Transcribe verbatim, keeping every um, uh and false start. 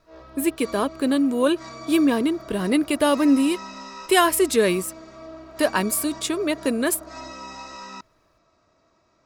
ز کتاب کٕنن وول یہ میانین پرانین کتابن دِیہ تہ آسہ جٲیز، تہٕ امہ سۭتۍ چھ مےٚ کٕننس